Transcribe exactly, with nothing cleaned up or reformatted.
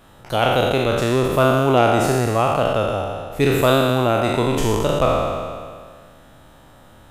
कार्य करके बचे हुए फल मूल आदि से निर्वाह करता था, फिर फल मूल आदि को भी छोड़कर